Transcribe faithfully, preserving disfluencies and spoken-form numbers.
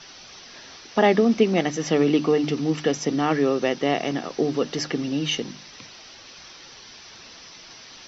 But I don't think we're necessarily going to move to a scenario where there's an overt discrimination.